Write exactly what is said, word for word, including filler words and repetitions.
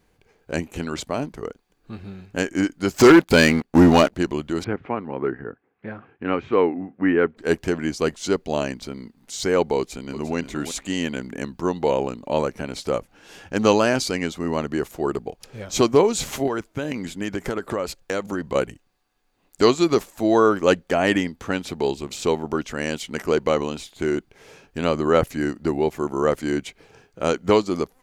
and can respond to it. Mm-hmm. And the third thing we want people to do is have fun while they're here. Yeah. You know, so we have activities like zip lines and sailboats and in the winter in the skiing and, and broomball and all that kind of stuff. And the last thing is we want to be affordable. Yeah. So those four things need to cut across everybody. Those are the four like guiding principles of Silver Birch Ranch, Nicolet Bible Institute, you know, the refuge, the Wolf River Refuge. Uh, those are the